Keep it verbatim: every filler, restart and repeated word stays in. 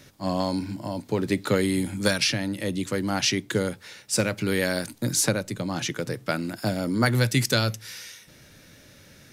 a, a politikai verseny egyik vagy másik szereplője szeretik, a másikat éppen megvetik, tehát